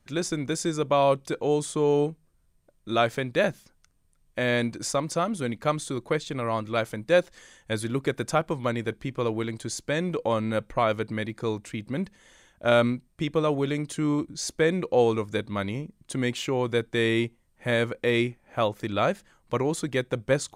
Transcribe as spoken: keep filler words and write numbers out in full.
Listen, this is about also life and death. And sometimes when it comes to the question around life and death, as we look at the type of money that people are willing to spend on uh, private medical treatment, um, people are willing to spend all of that money to make sure that they have a healthy life, but also get the best